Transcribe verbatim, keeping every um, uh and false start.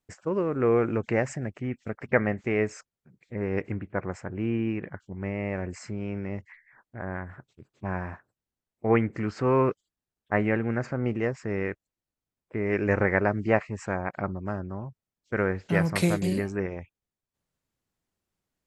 Es todo lo, lo que hacen aquí prácticamente es eh, invitarla a salir, a comer, al cine, a, a- o incluso hay algunas familias eh, que le regalan viajes a, a mamá, ¿no? Pero es- ya Ah, ok. son familias de,